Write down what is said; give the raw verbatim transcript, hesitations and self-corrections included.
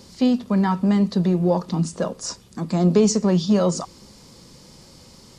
Feet were not meant to be walked on stilts, okay? And basically heels